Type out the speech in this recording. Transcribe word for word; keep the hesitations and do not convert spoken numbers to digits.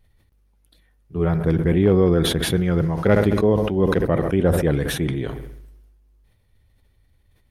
Durante el período del Sexenio Democrático tuvo que partir hacia el exilio.